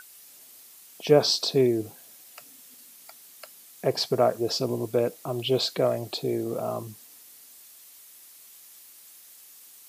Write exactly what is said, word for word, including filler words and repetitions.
just to expedite this a little bit, I'm just going to um,